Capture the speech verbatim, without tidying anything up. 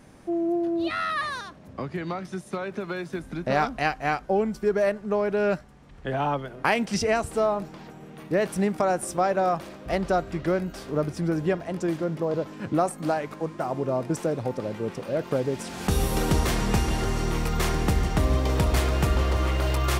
Ja! Okay, Max ist Zweiter, wer ist jetzt Dritter? Ja, ja, ja. Und wir beenden, Leute. Ja. Eigentlich Erster. Jetzt in dem Fall als Zweiter. Enter hat gegönnt. Oder beziehungsweise wir haben Enter gegönnt, Leute. Lasst ein Like und ein Abo da. Bis dahin, haut rein, Leute. Euer Credits.